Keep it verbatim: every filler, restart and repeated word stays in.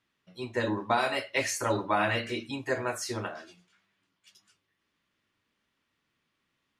interurbane, extraurbane e internazionali.